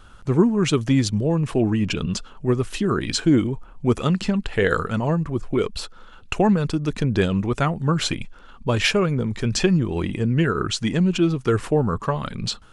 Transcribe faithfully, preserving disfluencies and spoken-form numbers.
The rulers of these mournful regions were the Furies who, with unkempt hair and armed with whips, tormented the condemned without mercy by showing them continually in mirrors the images of their former crimes.